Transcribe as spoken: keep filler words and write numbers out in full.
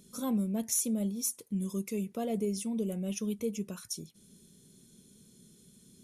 Le programme maximaliste ne recueille pas l'adhésion de la majorité du parti.